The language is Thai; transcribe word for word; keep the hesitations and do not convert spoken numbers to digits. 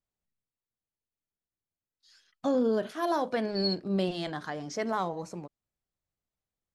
เออถ้าเราเป็นเมนอะค่ะอย่างเช่นเราสมมติ